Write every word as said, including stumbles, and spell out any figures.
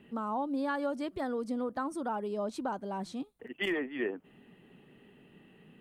မှာရောမြေယာရောကျေးပြန်လို့ချင်းလို့တောင်းဆိုတာတွေရောရှိပါသလားရှင်ရှိတယ်ရှိတယ်